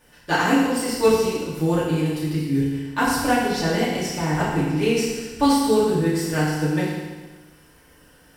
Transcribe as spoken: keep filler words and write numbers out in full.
De aankomst is voorzien voor eenentwintig uur. Afspraak de chalet S K Rapid Lees, postcode Heukstraat te Mechelen.